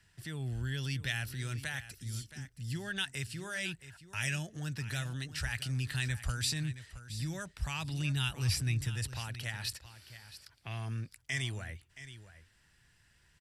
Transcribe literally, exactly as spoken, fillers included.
I feel really bad for you. In fact, you're not, if you're a, I don't want the government tracking me kind of person, you're probably not listening to this podcast. Um, anyway, anyway.